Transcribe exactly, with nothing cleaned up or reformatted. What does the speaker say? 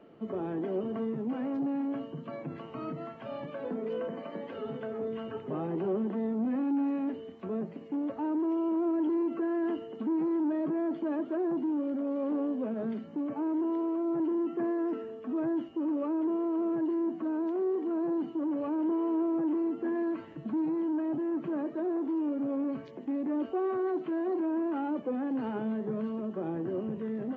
पायो रे मैंने पायो रे मैंने वस्तु अमोलिक दी मेरे सतगुरु वस्तु अमोलिक वस्तु अमोलिक वस्तु अमोलिक दी मेरे सतगुरु कृपा कर अपना जो पायो रे